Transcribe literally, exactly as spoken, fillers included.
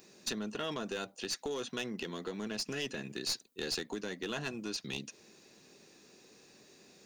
Läksime Draamateatris koos mängima ka mõnes näidendis ja see kuidagi lähendas meid.